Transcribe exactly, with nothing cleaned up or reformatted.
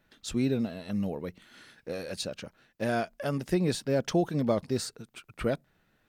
Sweden and Norway, uh, et cetera. Uh, and the thing is, they are talking about this threat